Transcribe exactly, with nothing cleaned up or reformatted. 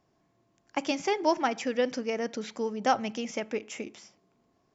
I can send both my children together to school without making separate trips